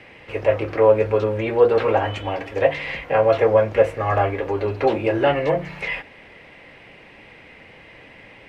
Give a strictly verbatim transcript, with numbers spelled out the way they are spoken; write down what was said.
thirty pro ಆಗಿರ್ಬೋದು, ವಿವೋದವರು launch ಮಾಡ್ತಿದ್ದಾರೆ, ಮತ್ತು ಒನ್ ಪ್ಲಸ್ ನಾಡ್ ಆಗಿರ್ಬೋದು ತು ಎಲ್ಲನೂ